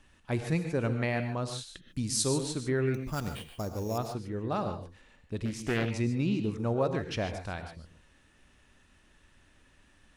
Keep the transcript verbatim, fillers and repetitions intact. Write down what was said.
I think that a man must be so severely punished by the loss of your love that he stands in need of no other chastisement.